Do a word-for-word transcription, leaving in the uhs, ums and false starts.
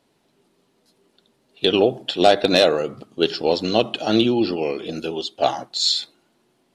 He looked like an Arab, which was not unusual in those parts.